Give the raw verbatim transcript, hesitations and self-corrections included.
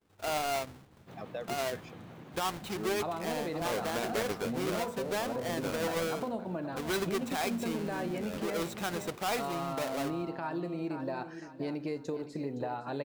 um, uh, Dom Kubrick and Matt Damon, and they were a really good tag team. It was kind of surprising, but like